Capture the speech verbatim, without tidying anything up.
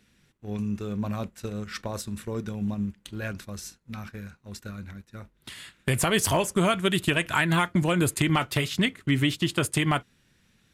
Und äh, man hat äh, Spaß und Freude und man lernt was nachher aus der Einheit, ja. Jetzt habe ich es rausgehört, würde ich direkt einhaken wollen, das Thema Technik, wie wichtig das Thema